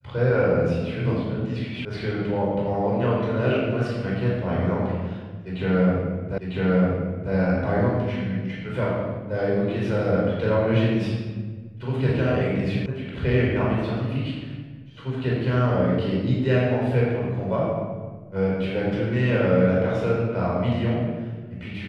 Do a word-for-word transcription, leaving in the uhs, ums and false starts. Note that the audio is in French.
Après, euh, si tu veux, dans une autre discussion, parce que pour, pour en revenir au clonage, moi, ce qui m'inquiète, par exemple, c'est que, t'as- par exemple, tu, tu peux faire, tu as évoqué ça tout à l'heure, l'eugénie. Tu trouves quelqu'un avec des super, tu peux créer une armée de scientifiques, tu trouves quelqu'un euh, qui est idéalement fait pour le combat, euh, tu vas cloner euh, la personne par millions, et puis tu